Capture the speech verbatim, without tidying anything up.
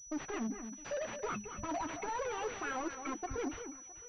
Instead, please step by the extraordinary signs at the post.